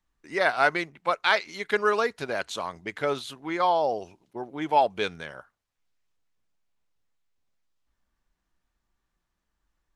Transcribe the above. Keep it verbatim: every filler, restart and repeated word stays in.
Yeah, I mean, but I you can relate to that song because we all we're, we've all been there.